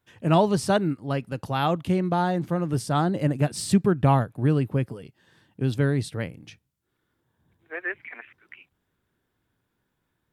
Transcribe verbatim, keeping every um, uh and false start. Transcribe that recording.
And all of a sudden, like the cloud came by in front of the sun and it got super dark really quickly. It was very strange. That is kind of spooky.